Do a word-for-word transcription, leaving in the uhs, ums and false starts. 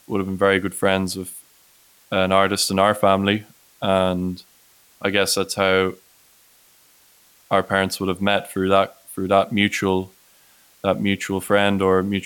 would have been very good friends with an artist in our family, and I guess that's how our parents would have met, through that through that mutual that mutual friend or mutual